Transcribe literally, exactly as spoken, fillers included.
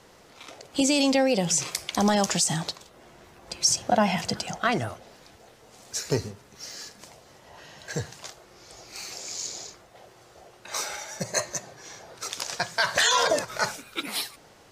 He's eating Doritos on my ultrasound. Do you see what I have to do? I know.